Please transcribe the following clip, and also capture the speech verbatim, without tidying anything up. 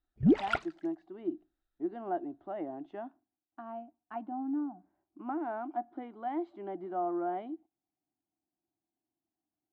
Practice next week. You're going to let me play, aren't you? I... I don't know. Mom, I played last year and I did all right.